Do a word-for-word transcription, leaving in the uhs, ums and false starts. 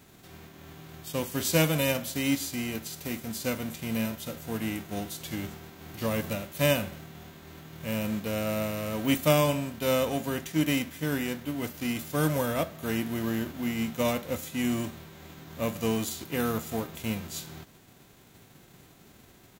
So for seven amps A C, it's taken seventeen amps at forty-eight volts to drive that fan. And uh, we found uh, over a two-day period with the firmware upgrade, we were we got a few of those error fourteens.